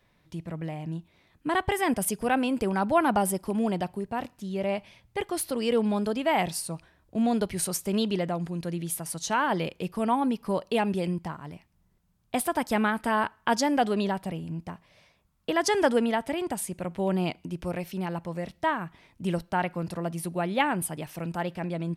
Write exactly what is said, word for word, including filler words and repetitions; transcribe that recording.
di problemi, ma rappresenta sicuramente una buona base comune da cui partire per costruire un mondo diverso, un mondo più sostenibile da un punto di vista sociale, economico e ambientale. È stata chiamata Agenda duemilatrenta e l'Agenda duemilatrenta si propone di porre fine alla povertà, di lottare contro la disuguaglianza, di affrontare i cambiamenti